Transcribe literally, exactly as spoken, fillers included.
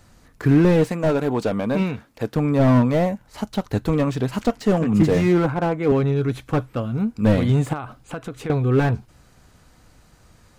근래의 생각을 해보자면은 음. 대통령의 사적 대통령실의 사적 채용 문제, 지지율 하락의 원인으로 짚었던 네. 뭐 인사 사적 채용 논란.